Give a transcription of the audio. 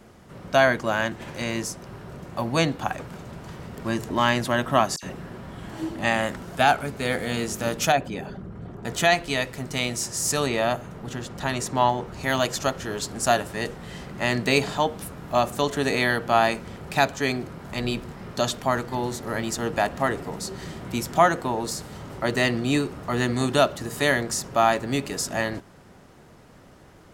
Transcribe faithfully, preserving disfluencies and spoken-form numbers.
thyroid gland is a windpipe with lines right across it. And that right there is the trachea. The trachea contains cilia, which are tiny small hair-like structures inside of it, and they help uh, filter the air by capturing any dust particles or any sort of bad particles. These particles are then mute are then moved up to the pharynx by the mucus, and